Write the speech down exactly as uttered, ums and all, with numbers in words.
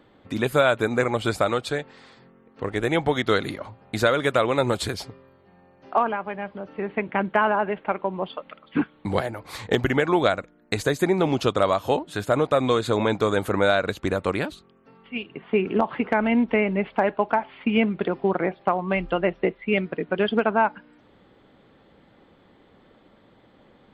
gentileza de atendernos esta noche, porque tenía un poquito de lío. Isabel, ¿qué tal? Buenas noches. Hola, buenas noches. Encantada de estar con vosotros. Bueno, en primer lugar, ¿estáis teniendo mucho trabajo? ¿Se está notando ese aumento de enfermedades respiratorias? Sí, sí, lógicamente en esta época siempre ocurre este aumento, desde siempre, pero es verdad.